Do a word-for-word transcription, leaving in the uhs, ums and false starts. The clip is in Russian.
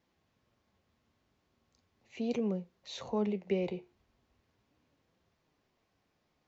фильмы с холли бери